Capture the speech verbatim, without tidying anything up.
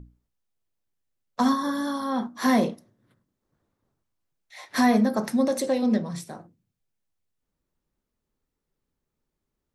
ああ、はい。はい。なんか友達が読んでました。